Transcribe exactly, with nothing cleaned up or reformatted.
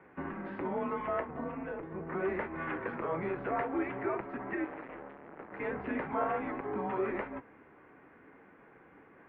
As long as I wake up today, can't take my youth away.